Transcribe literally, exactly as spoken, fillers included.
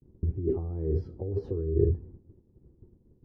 the eyes ulcerated.